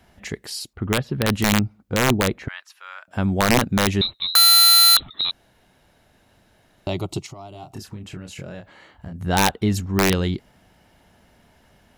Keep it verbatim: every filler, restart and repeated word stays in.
metrics: progressive edging, early weight transfer, and one that measures. They got to try it out this winter in Australia, and that is really